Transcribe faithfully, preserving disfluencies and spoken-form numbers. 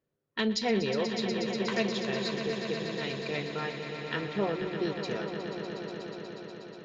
Antonio often used the French version of his given name, going by Antoine Bigot.